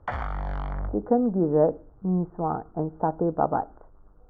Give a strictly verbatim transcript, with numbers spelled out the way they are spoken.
chicken gizzard, Mee Sua and Satay Babat.